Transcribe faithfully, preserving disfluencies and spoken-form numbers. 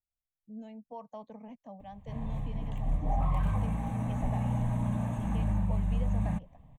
no importa otro restaurante, no tiene que ser necesariamente esa tarjeta. Así que olvida esa tarjeta.